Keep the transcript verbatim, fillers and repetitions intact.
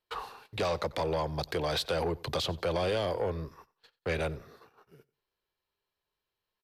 jalkapalloammattilaista ja huipputason pelaajaa on meidän